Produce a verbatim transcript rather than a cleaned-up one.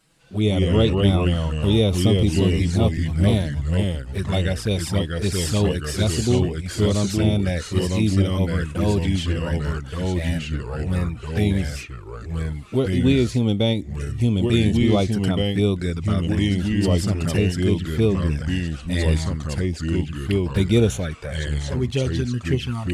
We at a rate now. Now. Yeah, some yeah, people eat healthy, but man, man, it, like I said, so, like I said, it's so like accessible. You feel what I'm saying? That it's easy to overindulge in shit right now. And when things, when we as human beings, human beings, we like to kind of feel good about things. We like something tastes good, you feel good, and they get us like that. So we judge the nutrition on